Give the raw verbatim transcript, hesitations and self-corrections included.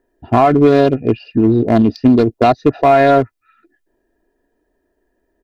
Hardware, it uses only single classifier.